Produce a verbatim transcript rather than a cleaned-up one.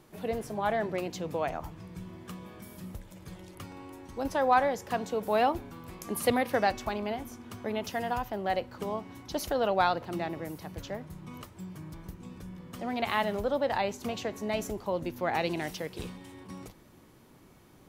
Put in some water and bring it to a boil. Once our water has come to a boil and simmered for about twenty minutes, we're going to turn it off and let it cool just for a little while to come down to room temperature. Then we're going to add in a little bit of ice to make sure it's nice and cold before adding in our turkey.